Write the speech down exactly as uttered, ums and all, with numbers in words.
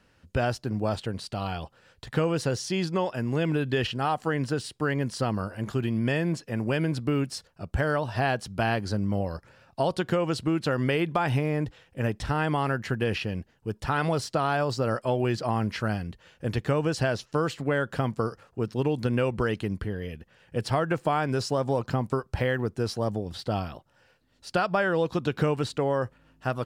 best in Western style. Tecovas has seasonal and limited edition offerings this spring and summer, including men's and women's boots, apparel, hats, bags, and more. All Tecovas boots are made by hand in a time-honored tradition with timeless styles that are always on trend. And Tecovas has first-wear comfort with little to no break-in period. It's hard to find this level of comfort paired with this level of style. Stop by your local Tecovas store, have a